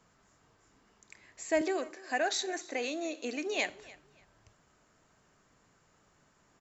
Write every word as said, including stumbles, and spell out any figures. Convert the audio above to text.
салют хорошее настроение или нет